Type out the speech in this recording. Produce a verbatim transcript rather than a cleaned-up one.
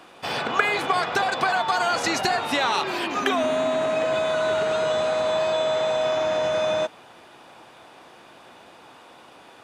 Mismo actor, pero para la asistencia. ¡Gol!